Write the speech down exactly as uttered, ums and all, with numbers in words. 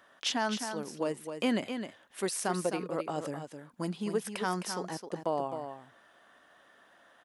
Chancellor was in it for somebody or other when he was counsel at the bar.